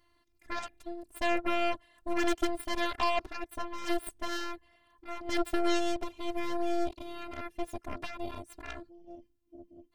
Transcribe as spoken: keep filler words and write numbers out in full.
Cartoons are rare when I consider all parts of life there, mentally, behaviorally, and our physical body as well.